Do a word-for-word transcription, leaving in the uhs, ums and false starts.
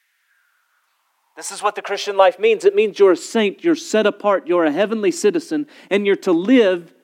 This is what the Christian life means. It means you're a saint, you're set apart, you're a heavenly citizen, and you're to live